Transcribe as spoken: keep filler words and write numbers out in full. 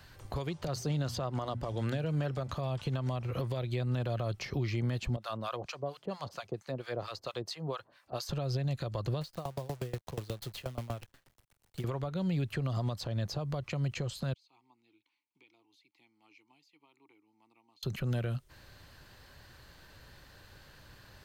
Covid տասնինը սահմանափակումները Մելբըրն քաղաքին համար վարգյաններ առաջ ուժի մեջ մտան առողջապահության մասնագետները վերահաստատեցին, որ AstraZeneca պատվաստը ապահով է գործածության համար։ Եվրոպական միությունը համաձայնեցավ պատժամիջոցներ սահմանել Բելարուսի թեմ մաժմայս եւ այլ ուրերում մանրամասնությունները։